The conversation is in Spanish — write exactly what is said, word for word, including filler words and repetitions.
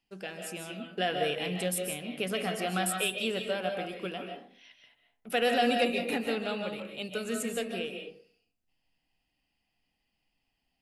su canción, la de I'm Just Ken, que es la canción más X de toda la película, pero es la única que canta un hombre. Entonces siento que